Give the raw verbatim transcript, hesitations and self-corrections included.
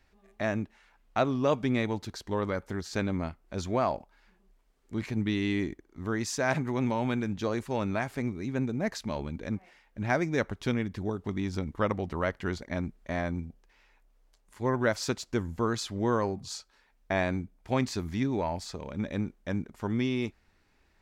And I love being able to explore that through cinema as well. We can be very sad one moment and joyful and laughing even the next moment. And and having the opportunity to work with these incredible directors and and photograph such diverse worlds and points of view also. And and, and for me,